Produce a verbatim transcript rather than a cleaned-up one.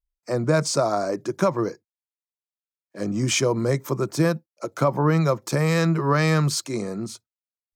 and that side to cover it. And you shall make for the tent a covering of tanned ram skins,